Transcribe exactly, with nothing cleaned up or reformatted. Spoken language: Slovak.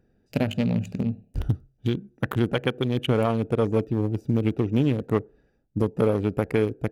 strašné monštrum. Že, akože takéto niečo reálne teraz letí vo vesmíre, že to už nie je ako doteraz, že také, tak